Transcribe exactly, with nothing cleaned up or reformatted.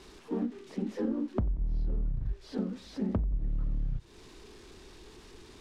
wanting to, so, so cynical.